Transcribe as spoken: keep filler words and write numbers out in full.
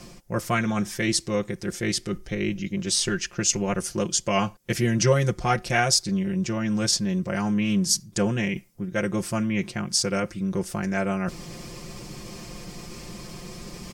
or find them on Facebook at their Facebook page. You can just search Crystal Water Float Spa. If you're enjoying the podcast and you're enjoying listening, by all means, donate. We've got a GoFundMe account set up. You can go find that on our